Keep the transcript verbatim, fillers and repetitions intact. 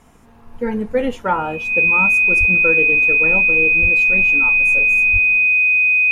During the British Raj, the mosque was converted into railway administration offices.